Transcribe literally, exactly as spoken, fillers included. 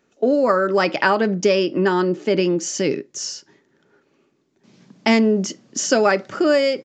or like out-of-date, non-fitting suits. And so I put